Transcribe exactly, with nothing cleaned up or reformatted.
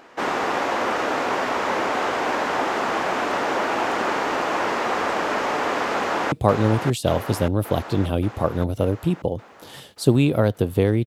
Partner with yourself is then reflected in how you partner with other people. So we are at the very